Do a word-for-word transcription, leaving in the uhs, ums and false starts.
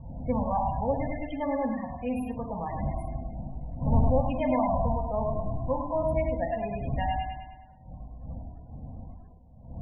デモは暴力的なものに発展することもあります。この抗議デモはもともと香港政府が提示した